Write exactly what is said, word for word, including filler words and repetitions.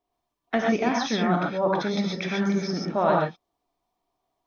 As the astronaut walked into the translucent pod,